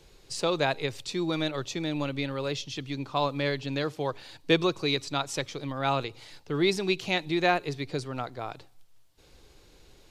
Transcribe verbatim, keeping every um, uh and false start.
so that if two women or two men want to be in a relationship, you can call it marriage, and therefore, biblically, it's not sexual immorality. The reason we can't do that is because we're not God.